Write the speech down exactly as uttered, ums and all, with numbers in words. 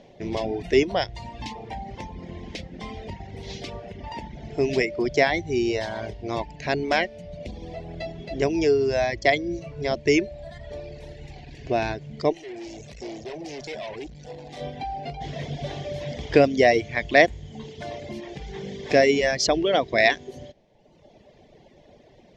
màu tím ạ. À. Hương vị của trái thì ngọt thanh mát, giống như trái nho tím, và có mùi thì giống như trái ổi. Cơm dày, hạt lép, cây sống rất là khỏe.